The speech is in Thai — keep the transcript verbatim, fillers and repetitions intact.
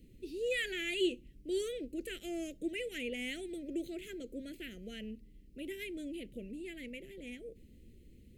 เฮียอะไรมึงกูจะออกกูไม่ไหวแล้วมึงดูเขาทำกับกูมาสามวันไม่ได้มึงเหตุผลพี่อะไรไม่ได้แล้ว